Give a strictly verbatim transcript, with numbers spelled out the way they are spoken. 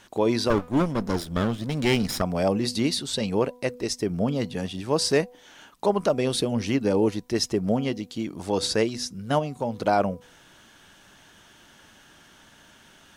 coisa alguma das mãos de ninguém. Samuel lhes disse: o Senhor é testemunha diante de você, como também o seu ungido é hoje testemunha de que vocês não encontraram